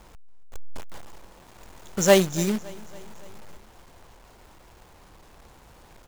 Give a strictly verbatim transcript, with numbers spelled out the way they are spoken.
зайди